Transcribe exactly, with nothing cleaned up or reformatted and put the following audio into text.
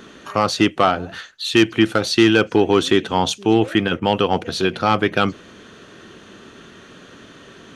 principal. C'est plus facile pour ces transports finalement de remplacer le train avec un